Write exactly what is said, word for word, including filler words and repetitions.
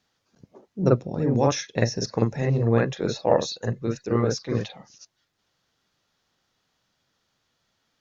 The boy watched as his companion went to his horse and withdrew a scimitar.